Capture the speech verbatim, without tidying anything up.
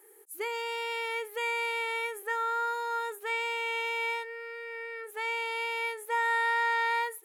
زي زي زو زين زي زاز